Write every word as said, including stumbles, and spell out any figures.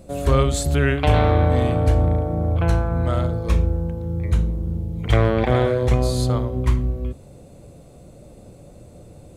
flows through me, my Lord, my song.